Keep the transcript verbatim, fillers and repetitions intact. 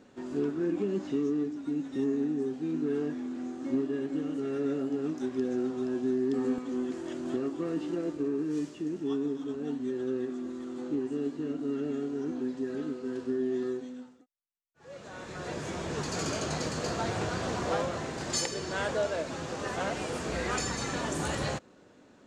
Ömür geçip gitti bile, yine canım gelmedi. Sen başladı çürümeye, yine canım gelmedi.